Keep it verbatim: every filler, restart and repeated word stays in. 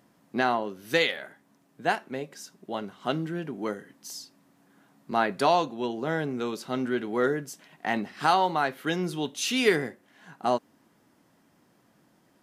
Now there, that makes one hundred words. My dog will learn those hundred words, and how my friends will cheer! I'll